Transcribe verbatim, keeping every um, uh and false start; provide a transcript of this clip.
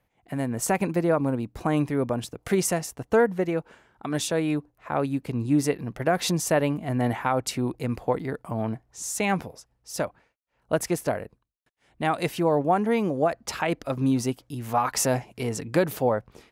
And then the second video, I'm going to be playing through a bunch of the presets. The third video, I'm going to show you how you can use it in a production setting and then how to import your own samples. So let's get started. Now, if you're wondering what type of music Evoxa is good for,